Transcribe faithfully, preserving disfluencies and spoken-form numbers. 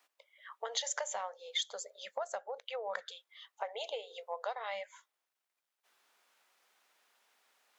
Он же сказал ей, что его зовут Георгий, фамилия его Гараев.